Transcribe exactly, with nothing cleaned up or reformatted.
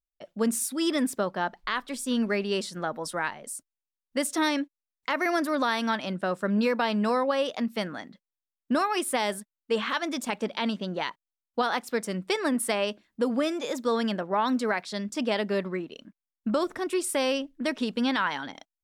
when Sweden spoke up after seeing radiation levels rise. This time, everyone's relying on info from nearby Norway and Finland. Norway says they haven't detected anything yet, while experts in Finland say the wind is blowing in the wrong direction to get a good reading. Both countries say they're keeping an eye on it.